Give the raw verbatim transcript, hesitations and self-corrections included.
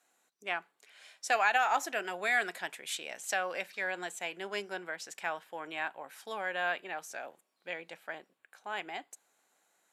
Yeah. So I don't, also don't know where in the country she is. So if you're in, let's say, New England versus California or Florida, you know, so very different climate.